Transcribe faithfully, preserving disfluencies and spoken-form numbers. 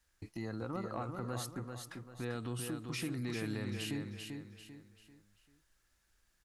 yerler var. Arkadaşlık veya dostluk bu şekilde ilerleyen bir şey.